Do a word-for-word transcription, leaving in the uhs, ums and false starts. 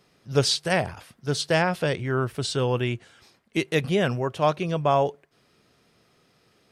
the staff, the staff at your facility, it, again, we're talking about